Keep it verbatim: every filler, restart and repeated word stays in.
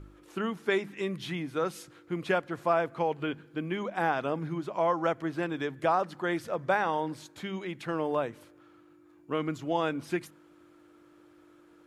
through faith in Jesus, whom chapter five called the, the new Adam, who's our representative, God's grace abounds to eternal life. Romans one, six